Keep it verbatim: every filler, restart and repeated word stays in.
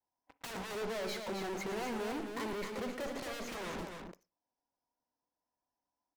Es divideix convencionalment en districtes tradicionals.